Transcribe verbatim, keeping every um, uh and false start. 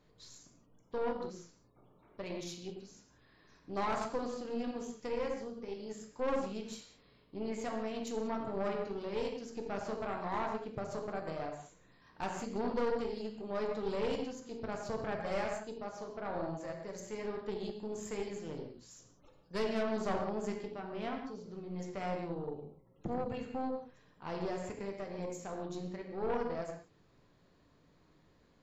todos preenchidos. Nós construímos três U T Is Covid, inicialmente uma com oito leitos, que passou para nove, que passou para dez. A segunda U T I com oito leitos, que passou para dez, que passou para onze. A terceira U T I com seis leitos. Ganhamos alguns equipamentos do Ministério Público, aí a Secretaria de Saúde entregou, dez